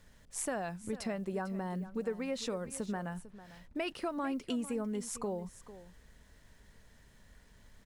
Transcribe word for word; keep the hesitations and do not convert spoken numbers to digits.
"Sir," returned the young man, with a reassurance of manner, "make your mind easy on this score.